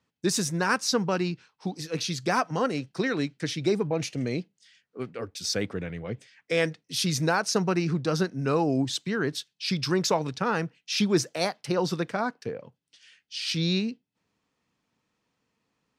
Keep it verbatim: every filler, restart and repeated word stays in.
This is not somebody who, like, she's got money, clearly, because she gave a bunch to me, or to Sacred anyway. And she's not somebody who doesn't know spirits. She drinks all the time. She was at Tales of the Cocktail. She